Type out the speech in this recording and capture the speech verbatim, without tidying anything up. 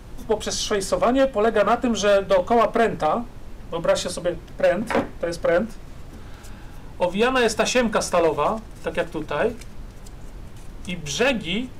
poprzez trace'owanie polega na tym, że dookoła pręta, wyobraźcie sobie pręt, to jest pręt, owijana jest tasiemka stalowa, tak jak tutaj, i brzegi